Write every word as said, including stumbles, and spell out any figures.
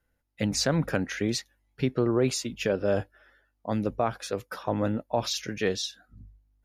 In some countries, people race each other on the backs of common ostriches.